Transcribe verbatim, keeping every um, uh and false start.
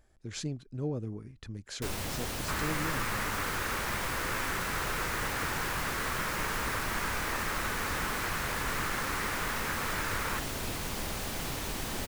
There seemed no other way to make certain except to stay alone.